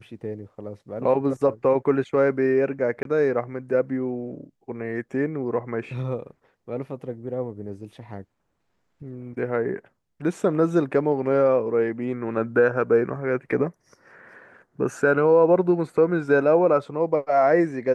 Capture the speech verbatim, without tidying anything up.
مشي تاني وخلاص بقاله اه فترة. بالظبط، هو كل شوية بيرجع كده يروح مدي ابيو اغنيتين ويروح ماشي. بقاله فترة كبيرة أوي ما بينزلش حاجة. مم، دي حقيقة. لسه منزل كام اغنية قريبين ونداها باين وحاجات كده. بس يعني هو برضه مستواه مش زي الاول عشان هو بقى عايز